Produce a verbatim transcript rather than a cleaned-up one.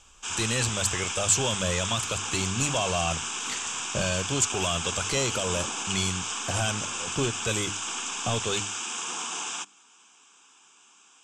Tultiin ensimmäistä kertaa Suomeen ja matkattiin Nivalaan, ää, Tuiskulaan tota keikalle, niin hän tuijotteli auto